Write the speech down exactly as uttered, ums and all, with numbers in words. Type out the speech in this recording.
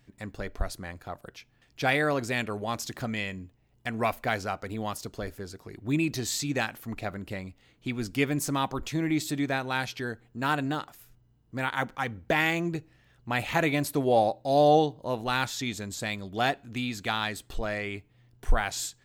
and play press man coverage. Jair Alexander wants to come in and rough guys up, and he wants to play physically. We need to see that from Kevin King. He was given some opportunities to do that last year, not enough. I mean, I, I banged my head against the wall all of last season saying, let these guys play press